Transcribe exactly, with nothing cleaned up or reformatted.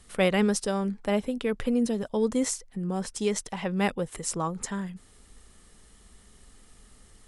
Afraid I must own that I think your opinions are the oldest and mustiest I have met with this long time.